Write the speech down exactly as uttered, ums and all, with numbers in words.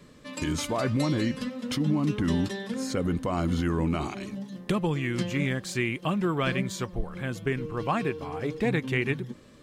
is five one eight, two one two, seven five zero nine. W G X C underwriting support has been provided by dedicated